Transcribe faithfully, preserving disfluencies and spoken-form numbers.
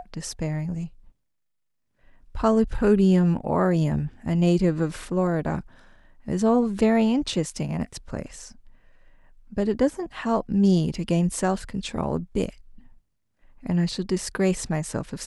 despairingly. Polypodium aureum, a native of Florida, is all very interesting in its place, but it doesn't help me to gain self-control a bit, and I shall disgrace myself if